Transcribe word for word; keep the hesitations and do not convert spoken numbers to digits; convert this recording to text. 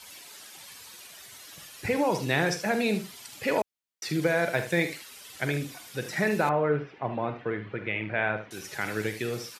Paywall's nasty. I mean, paywall too bad. I think, I mean, the ten dollars a month for the Game Pass is kind of ridiculous.